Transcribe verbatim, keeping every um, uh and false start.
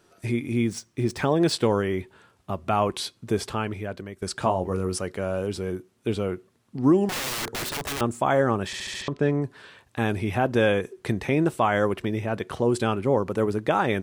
he, he's he's telling a story about this time he had to make this call where there was like a there's a there's a room or something on fire on a sh- something, and he had to contain the fire, which means he had to close down a door. But there was a guy in